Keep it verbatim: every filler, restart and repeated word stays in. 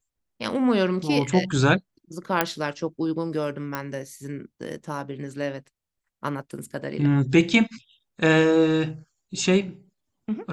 Yani umuyorum ki O e, çok güzel. bizi karşılar. Çok uygun gördüm ben de sizin e, tabirinizle, evet, anlattığınız kadarıyla. Hmm, peki, ee, şey, Hı hı.